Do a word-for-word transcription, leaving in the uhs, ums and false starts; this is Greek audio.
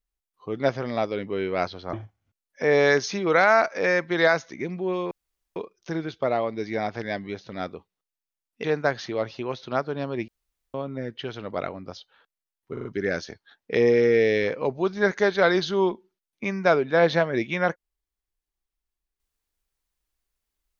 χωρίς να θέλω να τον υποβιβάσω σαν. Ε, σίγουρα ε, επηρεάστηκε από τρίτους παράγοντες για να θέλει να μπει στο ΝΑΤΟ. Και εντάξει, ο αρχηγός του ΝΑΤΟ είναι η Αμερική, είναι ποιος είναι ο παράγοντας που επηρεάσει. Ε, ο Πούτιν έρχεται και λέει σου, είναι τα δουλειά της Αμερικής,